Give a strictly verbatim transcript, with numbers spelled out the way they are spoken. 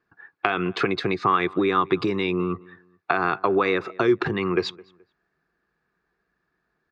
um, twenty twenty-five, we are beginning uh, a way of opening this